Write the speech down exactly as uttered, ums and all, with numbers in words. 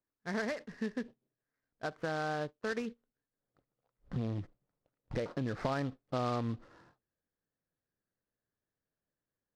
Alright. That's uh thirty. Mm. Okay, and you're fine. Um